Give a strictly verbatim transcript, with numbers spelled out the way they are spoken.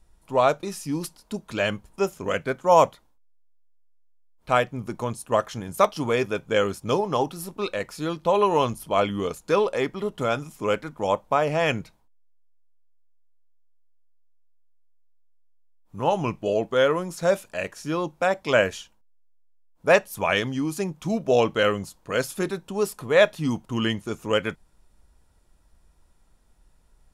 Stripe is used to clamp the threaded rod. Tighten the construction in such a way that there is no noticeable axial tolerance while you are still able to turn the threaded rod by hand. Normal ball bearings have axial backlash. That's why I'm using two ball bearings press fitted to a square tube to link the threaded